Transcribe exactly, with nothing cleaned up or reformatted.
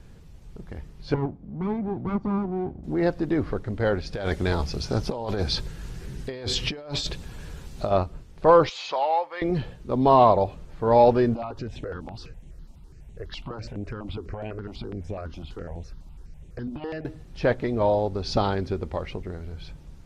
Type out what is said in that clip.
Okay, so that's all we have to do for comparative static analysis. That's all it is. It's just uh, first solving the model for all the endogenous variables expressed in terms of parameters of exogenous variables, and then checking all the signs of the partial derivatives.